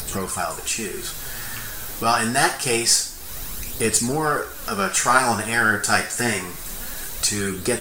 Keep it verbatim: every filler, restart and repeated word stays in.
profile to choose. Well, in that case, it's more of a trial and error type thing to get